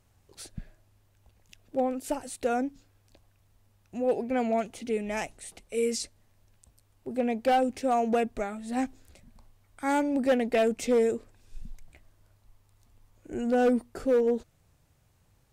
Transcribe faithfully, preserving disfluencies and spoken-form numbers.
Once that's done, what we're going to want to do next is we're going to go to our web browser and we're going to go to local